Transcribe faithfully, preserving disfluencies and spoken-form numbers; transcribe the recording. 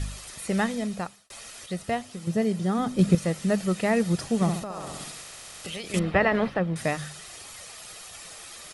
c'est Mariamta. J'espère que vous allez bien et que cette note vocale vous trouve en forme. J'ai une belle annonce à vous faire.